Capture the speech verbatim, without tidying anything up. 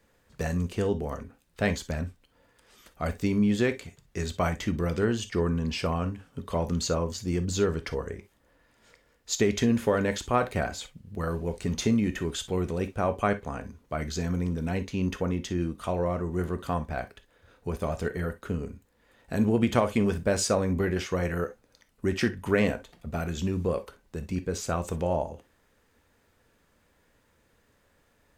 Ben Kilborn. Thanks, Ben. Our theme music is by two brothers, Jordan and Sean, who call themselves The Observatory. Stay tuned for our next podcast, where we'll continue to explore the Lake Powell Pipeline by examining the nineteen twenty-two Colorado River Compact with author Eric Kuhn. And we'll be talking with best-selling British writer Richard Grant about his new book, The Deepest South of All.